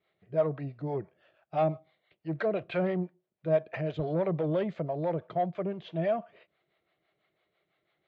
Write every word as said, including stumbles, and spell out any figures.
That'll be good. Um, you've got a team that has a lot of belief and a lot of confidence now.